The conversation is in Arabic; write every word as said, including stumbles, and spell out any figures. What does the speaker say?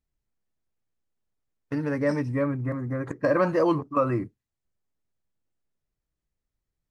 الفيلم ده جامد جامد جامد جامد، كانت تقريبا دي اول بطوله ليه.